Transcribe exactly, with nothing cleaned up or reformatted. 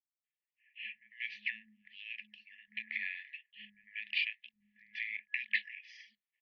Mister Bloodclot again mentioned the address.